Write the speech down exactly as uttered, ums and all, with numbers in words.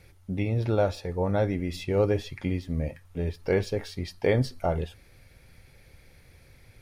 Dins la segona divisió de ciclisme, les tres existents a les